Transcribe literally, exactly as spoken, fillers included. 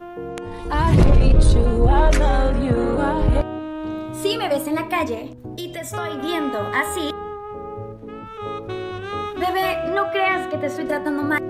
Si me ves en la calle y te estoy viendo así, bebé, no creas que te estoy tratando mal.